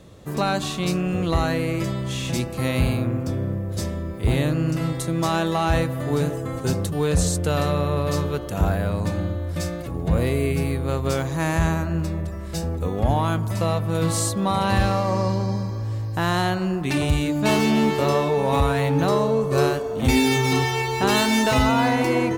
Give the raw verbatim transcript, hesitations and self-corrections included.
Flashing light, she came into my life with the twist of a dial, the wave of her hand, the warmth of her smile. And even though I know that you and I